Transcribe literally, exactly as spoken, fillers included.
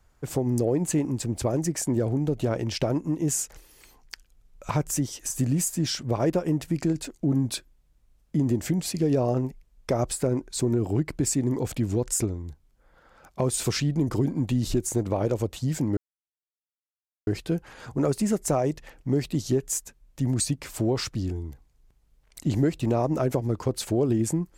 vom neunzehnten zum zwanzigsten Jahrhundert ja entstanden ist, hat sich stilistisch weiterentwickelt und in den fünfziger Jahren gab es dann so eine Rückbesinnung auf die Wurzeln. Aus verschiedenen Gründen, die ich jetzt nicht weiter vertiefen möchte. Und aus dieser Zeit möchte ich jetzt die Musik vorspielen. Ich möchte die Namen einfach mal kurz vorlesen.